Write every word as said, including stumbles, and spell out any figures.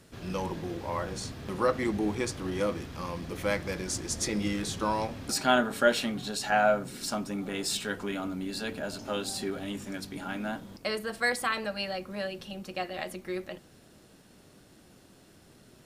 notable artists. The reputable history of it, um, the fact that it's, it's ten years strong. It's kind of refreshing to just have something based strictly on the music as opposed to anything that's behind that. It was the first time that we like really came together as a group and